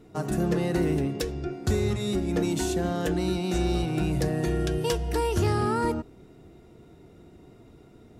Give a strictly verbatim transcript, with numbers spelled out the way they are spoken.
हाथ मेरे तेरी निशानी है।